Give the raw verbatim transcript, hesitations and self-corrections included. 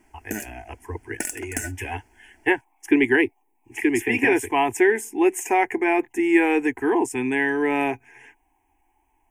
uh, appropriately. And uh, yeah, it's going to be great. It's going to be Speaking fantastic. of sponsors, let's talk about the uh, the girls and their uh,